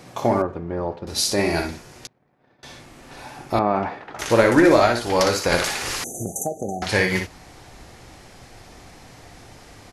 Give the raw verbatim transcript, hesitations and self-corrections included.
corner of the mill to the stand. Uh, what I realized was that the cut that I'm taking